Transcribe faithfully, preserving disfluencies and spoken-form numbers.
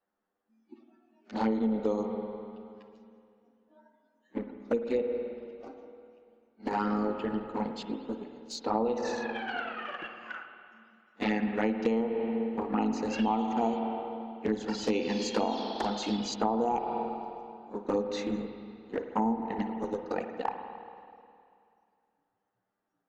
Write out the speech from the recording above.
Nalinidor, click it. Now turn it going to click install it. And right there, where mine says modify, yours will say install. Once you install that, we'll go to your phone and it will look like that.